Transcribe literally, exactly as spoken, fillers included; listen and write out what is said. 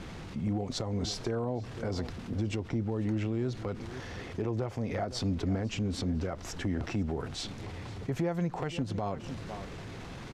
You won't sound as sterile as a digital keyboard usually is, but it'll definitely add some dimension and some depth to your keyboards. If you have any questions about